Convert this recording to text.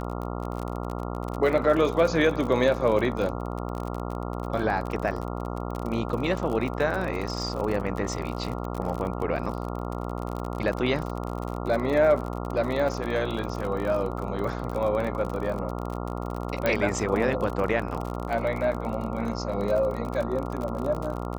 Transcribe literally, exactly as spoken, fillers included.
Bueno, Carlos, ¿cuál sería tu comida favorita? Hola, ¿qué tal? Mi comida favorita es obviamente el ceviche, como buen peruano. ¿Y la tuya? La mía, la mía sería el encebollado, como igual, como buen ecuatoriano. No El encebollado como... ecuatoriano. Ah, no hay nada como un buen encebollado bien caliente en la mañana